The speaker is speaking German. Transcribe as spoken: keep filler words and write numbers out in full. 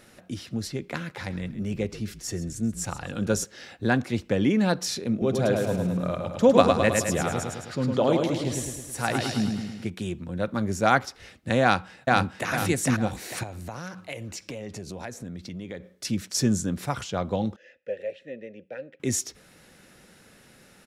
ich muss hier gar keine Negativzinsen zahlen. Und das Landgericht Berlin hat im Urteil vom äh, Oktober letzten Jahres schon deutliches Zeichen gegeben. Und da hat man gesagt, naja, ja, man darf jetzt nicht noch Verwahrentgelte, so heißen nämlich die Negativzinsen im Fachjargon, berechnen, denn die Bank ist